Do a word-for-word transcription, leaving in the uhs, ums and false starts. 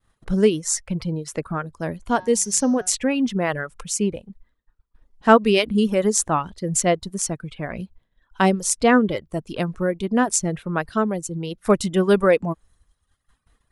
Police, continues the chronicler, thought this a somewhat strange manner of proceeding. Howbeit he hid his thought, and said to the secretary, I am astounded that the emperor did not send for my comrades and me for to deliberate more